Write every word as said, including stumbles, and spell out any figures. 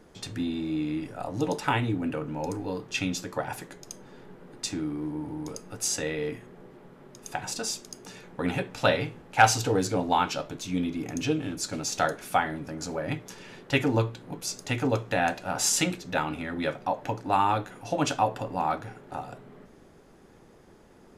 to be a little tiny windowed mode, we'll change the graphic to, let's say, fastest. We're going to hit play. Castle Story is going to launch up its Unity engine, and it's going to start firing things away. Take a look. Whoops. Take a look at uh, synced down here. We have output log, a whole bunch of output log uh,